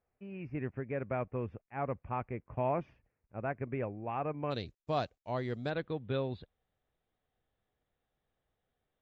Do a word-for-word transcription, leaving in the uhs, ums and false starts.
easy to forget about those out-of-pocket costs. Now, that could be a lot of money, but are your medical bills